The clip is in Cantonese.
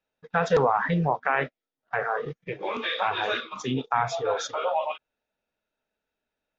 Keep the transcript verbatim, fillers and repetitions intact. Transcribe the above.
家姐話興和街係喺屯門但係唔知巴士路線